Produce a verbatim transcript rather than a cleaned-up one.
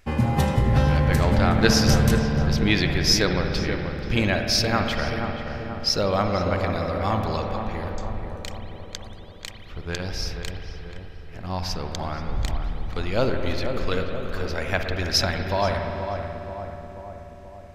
Big old time. This is this, this music is similar to Peanuts soundtrack. So I'm going to make another envelope up here for this, and also one for the other music clip because they have to be the same volume.